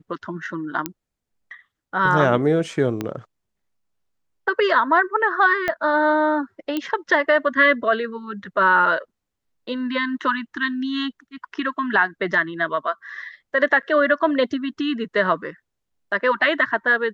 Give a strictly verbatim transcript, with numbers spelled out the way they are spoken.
প্রথম শুনলাম। হ্যাঁ, আম, আমিও শিওর না। তবে আমার মনে হয় আহ এইসব জায়গায় বোধহয় বলিউড বা ইন্ডিয়ান চরিত্র নিয়ে যে কিরকম লাগবে জানি না বাবা। তাহলে তাকে ওইরকম নেটিভিটি দিতে হবে, তাকে ওটাই দেখাতে হবে